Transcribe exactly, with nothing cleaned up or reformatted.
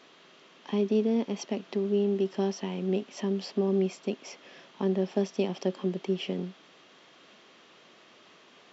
I didn't expect to win because I made some small mistakes on the first day of the competition